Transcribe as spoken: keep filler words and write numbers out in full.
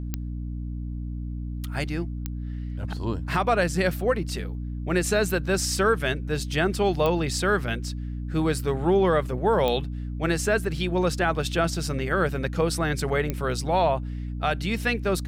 I do. Absolutely. How about Isaiah forty-two? When it says that this servant, this gentle, lowly servant, who is the ruler of the world, when it says that he will establish justice on the earth and the coastlands are waiting for his law, uh, do you think those